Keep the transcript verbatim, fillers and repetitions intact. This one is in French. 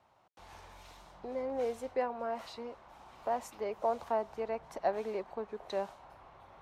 Même les hypermarchés passent des contrats directs avec les producteurs.